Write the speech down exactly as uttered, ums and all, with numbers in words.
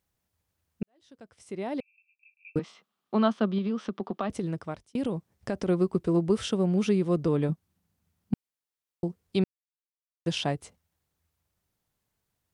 Дальше, как в сериале, у нас объявился покупатель на квартиру, который выкупил у бывшего мужа его долю. И дышать.